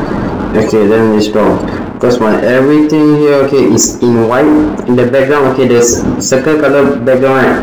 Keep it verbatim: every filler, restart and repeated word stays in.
Okay, then respawn. Because my everything here, okay, is in white in the background. Okay, there's circle color background, right?